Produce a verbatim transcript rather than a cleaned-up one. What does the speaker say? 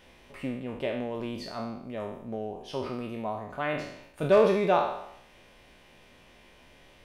you, you know, get more leads and, you know, more social media marketing clients. For those of you that